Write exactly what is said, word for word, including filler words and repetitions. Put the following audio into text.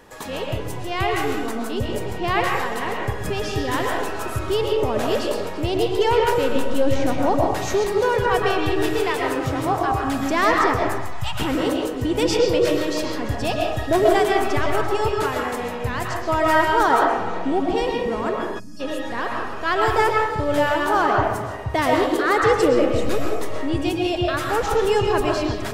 Hair rebonding, hair colour, facial, skin polish, manicure, pedicure সহ সুন্দরভাবে মেহেদি লাগানো সহ আপনি যা চান এখানে বিদেশি মেশিনের সাহায্যে মহিলাদের যাবতীয় পার্লারের কাজ করা হয়। মুখে ব্রণ, চেষ্টা, কালো দাগ তোলা হয়। তাই আজই চলে আসুন নিজেকে আকর্ষণীয়ভাবে সাজাতে।